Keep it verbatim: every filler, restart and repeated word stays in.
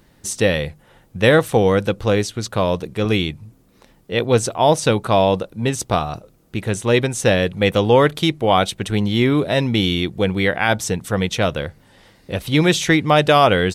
stay. Therefore, the place was called Gilead. It was also called Mizpah, because Laban said, "May the Lord keep watch between you and me when we are absent from each other. If you mistreat my daughters,